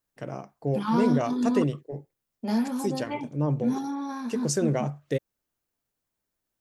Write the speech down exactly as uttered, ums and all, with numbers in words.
から、こう、麺あが縦にこう、あ、なくっついるほどね。ちゃうみたいな、何本も。ああ、結構そういうのがあふんふん。って